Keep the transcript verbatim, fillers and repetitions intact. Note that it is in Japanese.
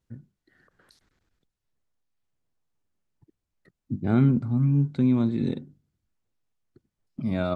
なん、本当にマジで。いや、